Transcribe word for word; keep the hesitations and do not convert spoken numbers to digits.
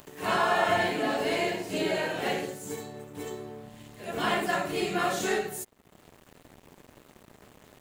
Keiner lebt hier rechts. Gemeinsam Klimaschutz.